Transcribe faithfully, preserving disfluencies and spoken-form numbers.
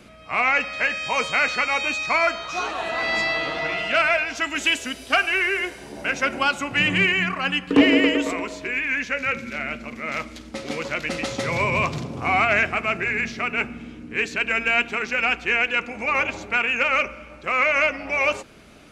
I take possession of this church. Prière, je vous ai soutenu, mais je dois obéir à l'Église. Aussi, j'ai une lettre. Vous avez une mission. I have a mission. Et cette lettre, je la tiens des pouvoirs supérieurs de mon...